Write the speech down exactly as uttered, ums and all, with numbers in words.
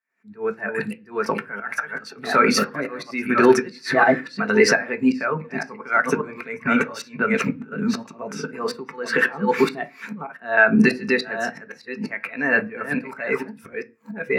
Doe het hebben, doe het op karakter. Dat is ook ja, zoiets wat positief bedoeld is. Ja, maar dat is eigenlijk niet zo. Het is op karakter klinkt niet als dat wat heel soepel is gegaan. Heel goed. Maar, um, dus dus het, het, het herkennen, het durven toegeven.